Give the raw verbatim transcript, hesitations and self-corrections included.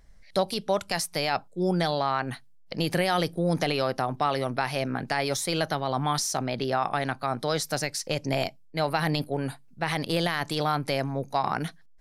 Toki podcasteja kuunnellaan, niitä reaalikuuntelijoita on paljon vähemmän. Tämä ei ole sillä tavalla massamediaa ainakaan toistaiseksi, että ne, ne on vähän niin kuin, vähän elää tilanteen mukaan.